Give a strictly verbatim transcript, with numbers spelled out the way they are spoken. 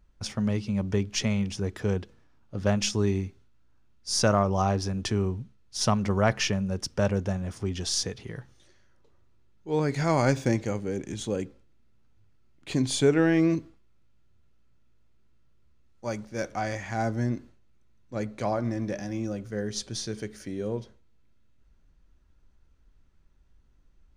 for making a big change that could eventually set our lives into some direction that's better than if we just sit here. Well, like how I think of it is like considering like that I haven't like gotten into any like very specific field.